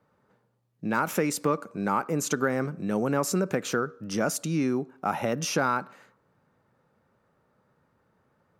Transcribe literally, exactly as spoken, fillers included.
Not Facebook, not Instagram, no one else in the picture, just you, a headshot.